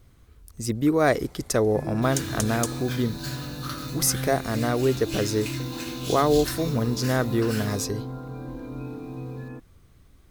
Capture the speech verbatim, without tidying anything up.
Zibiwa ikita wo oman anakubim. Usika anaweje paze. Wawofu wanjina biyo naze.